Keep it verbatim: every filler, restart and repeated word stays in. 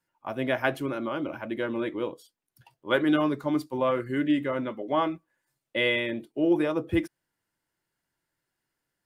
I think I had to in that moment. I had to go Malik Willis. Let me know in the comments below, who do you go number one? And all the other picks